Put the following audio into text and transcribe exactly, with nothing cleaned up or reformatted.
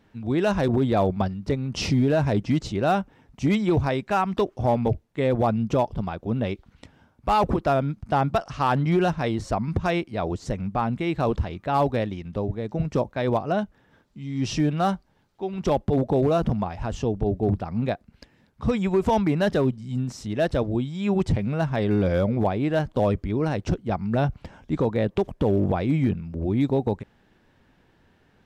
會咧係會由民政處咧係主持啦，主要係監督項目嘅運作同埋管理，包括但但不限於咧係審批由承辦機構提交嘅年度嘅工作計劃啦、預算啦、工作報告啦同埋核數報告等嘅。區議會方面咧，就現時咧就會邀請咧係兩位咧代表咧係出任咧呢個嘅督導委員會嗰個嘅。